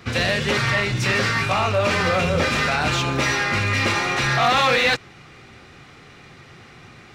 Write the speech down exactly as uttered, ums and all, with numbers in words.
Dedicated follower of fashion. Oh, yes.